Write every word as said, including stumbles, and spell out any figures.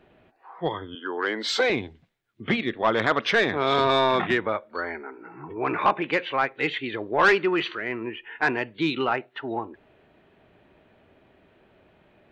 Why, you're insane. Beat it while you have a chance. Oh, give up, Brannon. When Hoppy gets like this, he's a worry to his friends and a delight to them.